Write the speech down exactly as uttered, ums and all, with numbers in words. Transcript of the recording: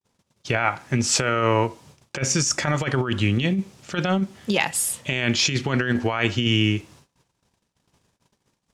Yeah. And so this is kind of like a reunion for them. Yes. And she's wondering why he